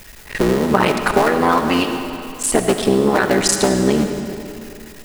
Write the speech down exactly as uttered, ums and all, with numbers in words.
"Who might Cornell be?" said the king rather sternly.